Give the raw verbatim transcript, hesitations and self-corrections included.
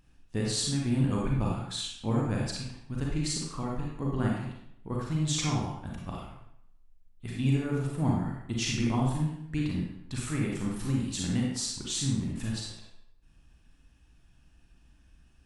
This may be an open box or a basket with a piece of carpet or blanket or clean straw at the bottom. If either of the former, it should be often beaten to free it from fleas or nits which soon infest it.